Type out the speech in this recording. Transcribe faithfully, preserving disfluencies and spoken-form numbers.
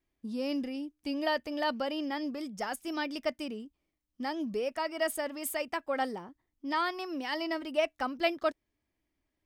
ಏನ್ರಿ ತಿಂಗ್ಳಾ ತಿಂಗ್ಳಾ ಬರೀ ನನ್ ಬಿಲ್ ಜಾಸ್ತಿ ಮಾಡ್ಲಿಕತ್ತೀರಿ, ನಂಗ್ ಬೇಕಾಗಿರ ಸರ್ವೀಸ್ ಸೈತ ಕೊಡಲ್ಲಾ, ನಾ ನಿಮ್ ಮ್ಯಾಲಿನವ್ರಿಗಿ ಕಂಪ್ಲೇಂಟ್ ಕೊಡ್ತಿನಿ.